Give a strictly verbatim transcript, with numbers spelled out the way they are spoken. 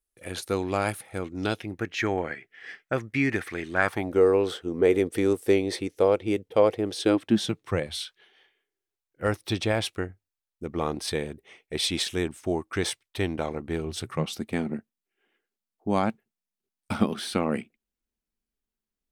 as though life held nothing but joy, of beautifully laughing girls who made him feel things he thought he had taught himself to suppress. "Earth to Jasper," the blonde said, as she slid four crisp ten-dollar bills across the counter. "What? Oh, sorry."